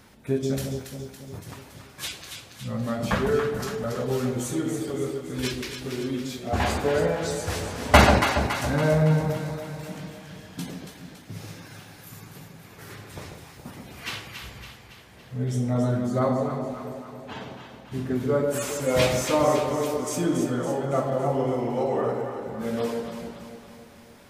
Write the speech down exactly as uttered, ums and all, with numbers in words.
kitchen. On my chair, by the holding the ceiling to the, to the, to the reach upstairs. And there's another example. Because that's uh, solid, the ceiling will open up a little lower, and then